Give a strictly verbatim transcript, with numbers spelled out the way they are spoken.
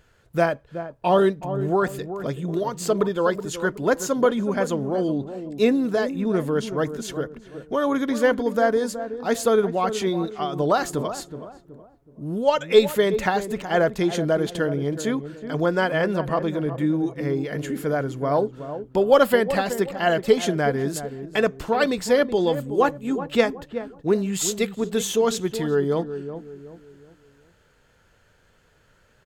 that aren't worth it. Like, you want somebody to write the script. Let somebody who has a role in that universe write the script. You want to know what a good example of that is? I started watching uh, The Last of Us. What a fantastic adaptation that is turning into. And when that ends, I'm probably going to do a entry for that as well. But what a fantastic adaptation that is. And a prime example of what you get when you stick with the source material.